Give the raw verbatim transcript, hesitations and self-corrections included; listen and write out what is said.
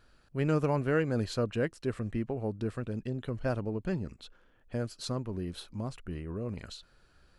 We know that on very many subjects different people hold different and incompatible opinions. Hence, some beliefs must be erroneous.